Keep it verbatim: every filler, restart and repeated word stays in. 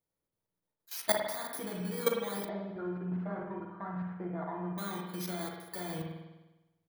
Spectacular blue and white angels encircle the Christ figure on the right preserved stone.